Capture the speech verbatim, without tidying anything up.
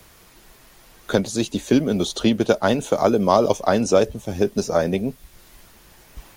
Könnte sich die Filmindustrie bitte ein für alle Mal auf ein Seitenverhältnis einigen?